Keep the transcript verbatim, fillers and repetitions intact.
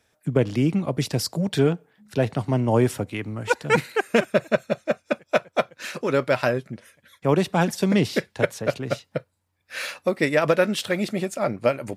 überlegen, ob ich das Gute vielleicht nochmal neu vergeben möchte. Oder behalten. Ja, oder ich behalte es für mich tatsächlich. Okay, ja, aber dann strenge ich mich jetzt an. Weil,